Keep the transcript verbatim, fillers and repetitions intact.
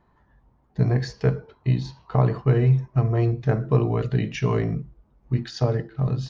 The next step is Kali Hui, a main temple where they join Visakhas.